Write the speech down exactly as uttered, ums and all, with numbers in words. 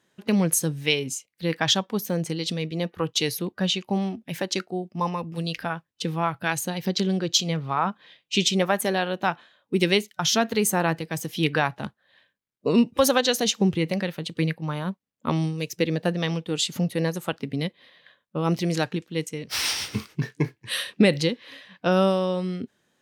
foarte mult să vezi. Cred că așa poți să înțelegi mai bine procesul, ca și cum ai face cu mama, bunica ceva acasă, ai face lângă cineva și cineva ți-a le arăta. Uite, vezi, așa trebuie să arate ca să fie gata. Poți să faci asta și cu un prieten care face pâine cu Maia. Am experimentat de mai multe ori și funcționează foarte bine. Am trimis la clipulețe. Merge.